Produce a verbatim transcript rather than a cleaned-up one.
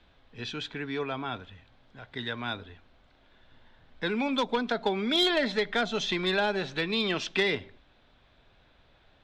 Eso escribió la madre, aquella madre. El mundo cuenta con miles de casos similares de niños que,